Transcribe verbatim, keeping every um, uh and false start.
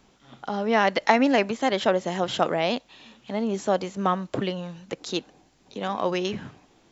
uh yeah th- I mean like beside the shop there's a health shop right and then you saw this mum pulling the kid you know away